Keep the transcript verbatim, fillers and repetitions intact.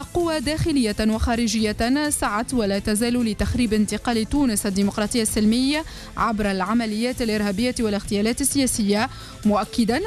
قوى داخلية وخارجية سعت ولا تزال لتخريب انتقال تونس الديمقراطية السلمية عبر العمليات الإرهابية والاغتيالات السياسية، مؤكدا